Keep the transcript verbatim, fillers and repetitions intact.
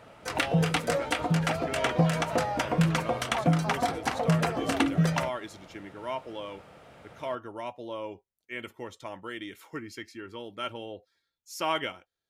Is it a Jimmy Garoppolo, the car Garoppolo, and of course Tom Brady at forty-six years old? That whole saga